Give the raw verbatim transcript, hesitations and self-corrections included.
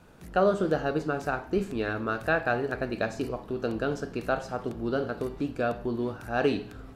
Kalau sudah habis masa aktifnya, maka kalian akan dikasih waktu tenggang sekitar satu bulan atau tiga puluh hari